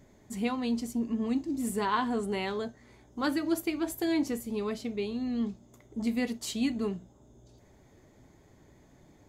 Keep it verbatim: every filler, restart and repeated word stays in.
realmente, assim, muito bizarras nela, mas eu gostei bastante, assim, eu achei bem divertido.